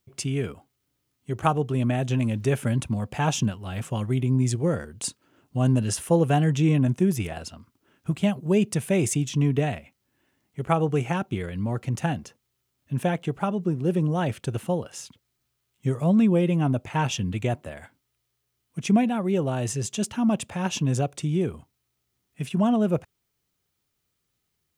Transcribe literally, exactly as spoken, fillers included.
to you. You're probably imagining a different, more passionate life while reading these words, one that is full of energy and enthusiasm, who can't wait to face each new day. You're probably happier and more content. In fact, you're probably living life to the fullest. You're only waiting on the passion to get there. What you might not realize is just how much passion is up to you. If you want to live a